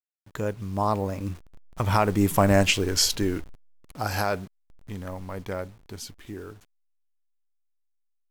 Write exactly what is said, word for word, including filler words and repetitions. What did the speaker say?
good modeling of how to be financially astute. I had, you know, my dad disappear